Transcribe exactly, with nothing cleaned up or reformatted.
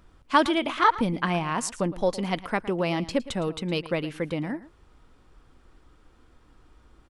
"How did it happen?" I asked when Polton had crept away on tiptoe to make ready for dinner.